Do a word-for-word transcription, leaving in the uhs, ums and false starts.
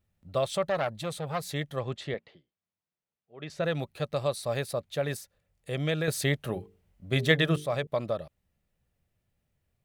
ଦଶଟା ରାଜ୍ୟସଭା ସିଟ୍ ରହୁଛି ଏଠି । ଓଡ଼ିଶାରେ ମୁଖ୍ୟତଃ ଶହେ ସତଚାଳିଶ ଏମ୍ ଏଲ୍ ଏ ସିଟ୍‌ରୁ ବିଜେଡିରୁ ଶହେ ପନ୍ଦର ।